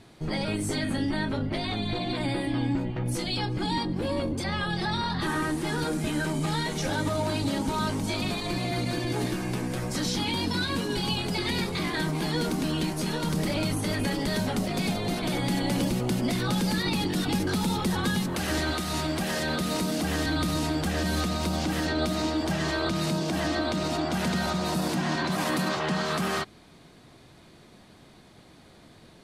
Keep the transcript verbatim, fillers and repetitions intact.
Places I've never been, till you put me down. Oh, I knew you were trouble when you walked in. So shame on me now, flew me to places I've never been. Now I'm lying on a cold hard ground, ground, ground, ground, ground, ground, ground, ground, ground.